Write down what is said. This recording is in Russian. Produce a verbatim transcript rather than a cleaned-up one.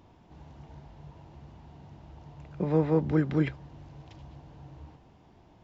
в в буль буль